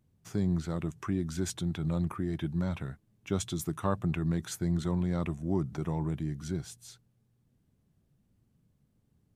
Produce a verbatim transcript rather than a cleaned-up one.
things out of pre-existent and uncreated matter, just as the carpenter makes things only out of wood that already exists.